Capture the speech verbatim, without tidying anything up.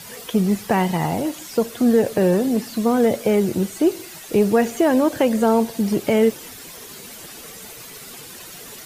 qui disparaissent, surtout le E, mais souvent le L aussi. Et voici un autre exemple du L.